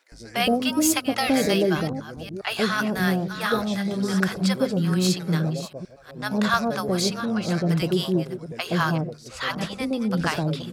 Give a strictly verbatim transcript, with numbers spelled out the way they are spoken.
ꯕꯦꯡꯀꯤꯡ ꯁꯦꯛꯇꯔꯗ ꯂꯩꯕ ꯑꯩꯍꯥꯛꯅ ꯌꯥꯝꯅ ꯂꯨꯅ ꯈꯟꯖꯕ ꯃꯤꯑꯣꯏꯁꯤꯡꯅ ꯅꯝꯊꯥꯛ ꯇꯧꯕꯁꯤꯡ ꯑꯣꯏꯔꯛꯄꯗꯒꯤ ꯑꯩꯍꯥꯛ ꯁꯥꯊꯤꯅ ꯅꯤꯡꯕ ꯀꯥꯏꯈꯤ꯫